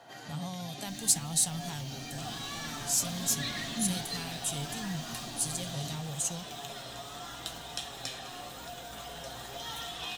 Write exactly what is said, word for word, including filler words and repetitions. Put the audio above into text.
然后但不想要伤害我的心情，所以他决定直接回答我说